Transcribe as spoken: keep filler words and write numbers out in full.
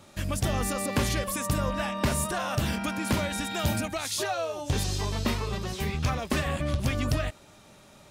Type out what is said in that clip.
My stars hustle for strips is still lackluster, but these words is known to rock shows. This is for the people of the street. Holla back, where you at?